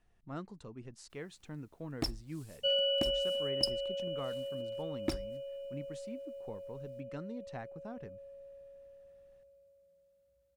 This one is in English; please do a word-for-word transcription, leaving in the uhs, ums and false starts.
My Uncle Toby had scarce turned the corner of his yew hedge, which separated his kitchen garden from his bowling green, when he perceived the corporal had begun the attack without him.